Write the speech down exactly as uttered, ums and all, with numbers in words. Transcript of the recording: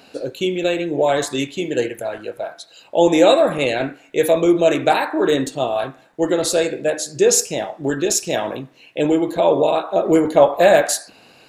accumulating, y is the accumulated value of x. On the other hand, if I move money backward in time, we're going to say that that's discount. We're discounting, and we would call y, uh, we would call x